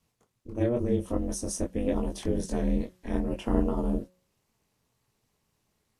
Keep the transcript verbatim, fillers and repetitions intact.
They would leave from Mississippi on a Tuesday and return on a